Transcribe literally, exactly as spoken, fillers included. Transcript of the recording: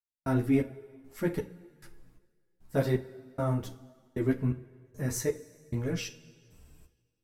alveolar fricative, that is found written essay English.